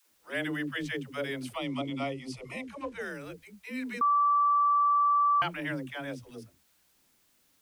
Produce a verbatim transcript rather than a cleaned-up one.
Randy, we appreciate you, buddy. And it's funny, Monday night you said, man, come up here. You need to be happening here in the county. I said, listen,